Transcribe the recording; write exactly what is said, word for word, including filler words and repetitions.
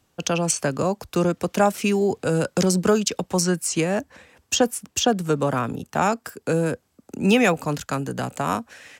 Czarzastego, który potrafił rozbroić opozycję przed, przed wyborami, tak? Nie miał kontrkandydata,